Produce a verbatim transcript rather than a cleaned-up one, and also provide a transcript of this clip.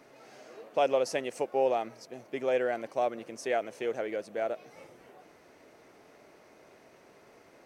Played a lot of senior football. Um, he's been a big leader around the club, and you can see out in the field how he goes about it.